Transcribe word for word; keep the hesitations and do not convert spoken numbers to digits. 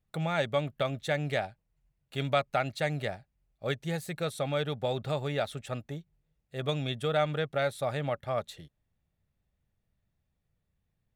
ଏକ୍‌ମା ଏବଂ ଟଙ୍ଗଚାଙ୍ଗ୍ୟା କିମ୍ବା ତାନଚାଙ୍ଗ୍ୟା ଐତିହାସିକ ସମୟରୁ ବୌଦ୍ଧ ହୋଇ ଆସୁଛନ୍ତି ଏବଂ ମିଜୋରାମରେ ପ୍ରାୟ ଶହେ ମଠ ଅଛି ।